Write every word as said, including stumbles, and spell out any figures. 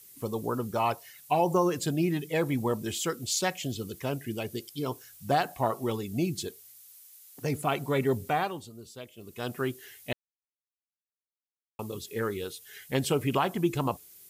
for the Word of God, although it's needed everywhere. But there's certain sections of the country that I think, you know, that part really needs it. They fight greater battles in this section of the country and on those areas. And so if you'd like to become a